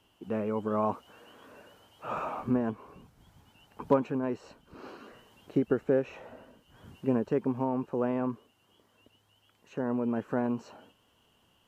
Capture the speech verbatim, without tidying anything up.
day overall. Oh, man, a bunch of nice keeper fish. I'm gonna take them home, fillet them, share them with my friends.